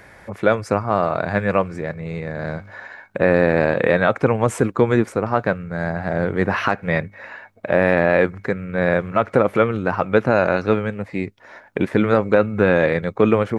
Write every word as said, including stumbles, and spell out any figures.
افلام بصراحه هاني رمزي يعني آه، آه، يعني اكتر ممثل كوميدي بصراحه كان آه، بيضحكني يعني. آه، يمكن آه، من اكتر الافلام اللي حبيتها غبي منه فيه. الفيلم ده بجد آه، يعني كل ما اشوف